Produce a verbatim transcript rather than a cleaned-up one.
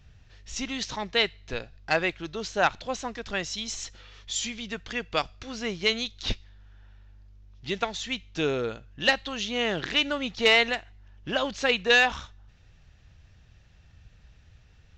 s'illustre en tête avec le dossard trois cent quatre-vingt-six, suivi de près par Pouzet Yannick. Vient ensuite euh, l'Atogien Renaud Michael, l'Outsider,